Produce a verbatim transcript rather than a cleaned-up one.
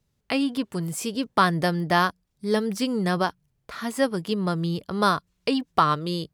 ꯑꯩꯒꯤ ꯄꯨꯟꯁꯤꯒꯤ ꯄꯥꯟꯗꯝꯗ ꯂꯝꯖꯤꯡꯅꯕ ꯊꯥꯖꯕꯒꯤ ꯃꯃꯤ ꯑꯃ ꯑꯩ ꯄꯥꯝꯃꯤ꯫